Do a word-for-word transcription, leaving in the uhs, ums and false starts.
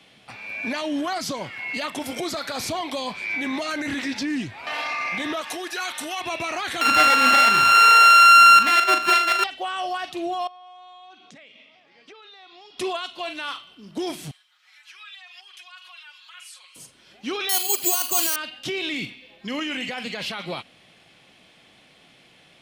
na uwezo ya kufukuza Kasongo ni Mani Rigiji. Nimekuja kuomba baraka kutoka nyumbani. Na kuangalia kwa watu wote. Yule mtu wako na nguvu. Yule mtu wako na muscles. Yule mtu wako na akili ni huyu Rigathi Gachagua.